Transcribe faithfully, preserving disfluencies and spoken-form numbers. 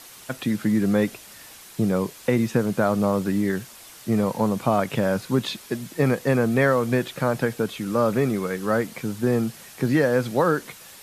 have to for you to make, you know, eighty-seven thousand dollars a year, you know, on a podcast, which in a, in a narrow niche context that you love anyway, right? Because then, because yeah, it's work,